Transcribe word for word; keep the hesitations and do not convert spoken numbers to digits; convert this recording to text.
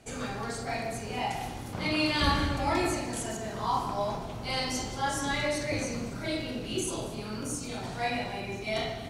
It's my worst pregnancy yet. I mean, uh, morning sickness has been awful, and last night I was crazy with creeping diesel fumes, you know, pregnant ladies get.